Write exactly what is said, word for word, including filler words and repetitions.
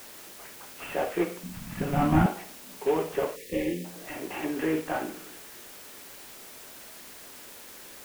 Shafiq Salamat, coach of Kane and Henry Tan.